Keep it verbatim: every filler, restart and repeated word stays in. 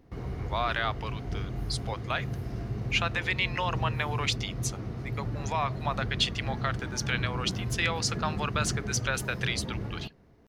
a reapărut în spotlight și a devenit normă în neuroștiință. Adică cumva acum dacă citim o carte despre neuroștiință, ea o să cam vorbească despre astea trei structuri.